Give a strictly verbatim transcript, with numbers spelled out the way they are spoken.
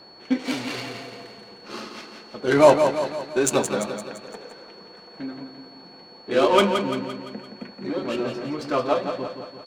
Arriba, der ist noch da. Ja, und? Du musst da rein.